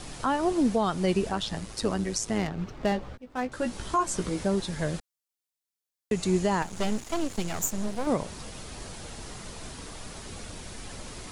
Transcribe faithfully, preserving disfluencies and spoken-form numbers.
I only want Lady Ushant to understand that if I could possibly go to her, to do that than anything else in the world.